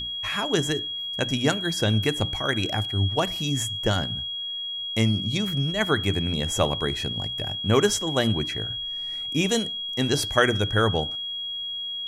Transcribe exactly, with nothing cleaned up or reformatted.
How is it that the younger son gets a party after what he's done? And you've never given me a celebration like that. Notice the language here. Even in this part of the parable,